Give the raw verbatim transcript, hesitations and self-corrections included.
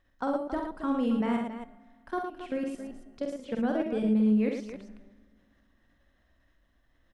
Oh, don't call me Matt. Call me Teresa, just as your mother did many years ago.